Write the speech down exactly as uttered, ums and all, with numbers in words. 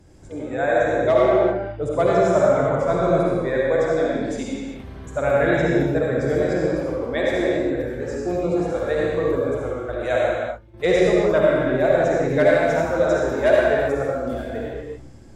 Unidades de Gaula, los cuales estarán reforzando nuestro pie de fuerza en el municipio. Estarán realizando intervenciones en nuestro comercio y en diferentes puntos estratégicos de nuestra localidad. Esto con la finalidad de seguir garantizando la seguridad de nuestra comunidad.